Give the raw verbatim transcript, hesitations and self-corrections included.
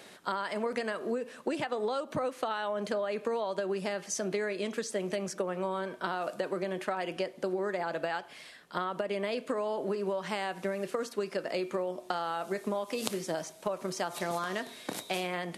Uh, and we're going to, we, we have a low profile until April, although we have some very interesting things going on uh, that we're going to try to get the word out about. Uh, but in April, we will have, during the first week of April, uh, Rick Mulkey, who's a poet from South Carolina, and